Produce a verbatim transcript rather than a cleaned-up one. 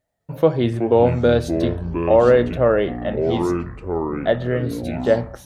For his bombastic oratory and his adherence to Jack's